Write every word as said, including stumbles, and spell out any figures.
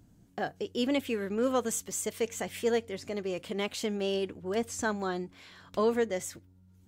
uh, even if you remove all the specifics, I feel like there's going to be a connection made with someone over this